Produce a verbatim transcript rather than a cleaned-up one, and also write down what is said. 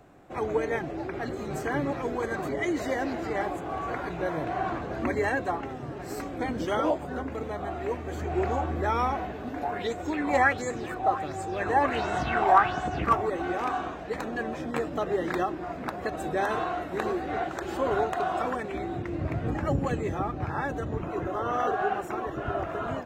أولا الإنسان أولا في أي جهة من جهات البلد، ولهذا السكان جاءوا قدام البرلمان اليوم باش يقولوا لا لكل هذه المخططات ولا للمحمية الطبيعية، لأن المحمية الطبيعية كتدار بشروط وقوانين من أولها عدم الإضرار بمصالح المواطنين.